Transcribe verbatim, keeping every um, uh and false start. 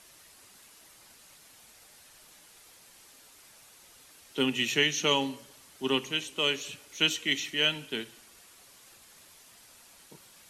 Tę dzisiejszą uroczystość Wszystkich Świętych